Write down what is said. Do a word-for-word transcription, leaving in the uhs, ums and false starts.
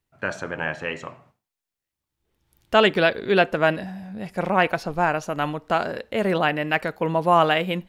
tässä Venäjä seisoo. Tämä oli kyllä yllättävän, ehkä raikas on väärä sana, mutta erilainen näkökulma vaaleihin.